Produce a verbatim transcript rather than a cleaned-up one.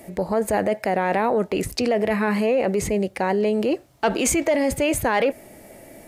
बहुत ज़्यादा करारा और टेस्टी लग रहा है। अब इसे निकाल लेंगे। अब इसी तरह से सारे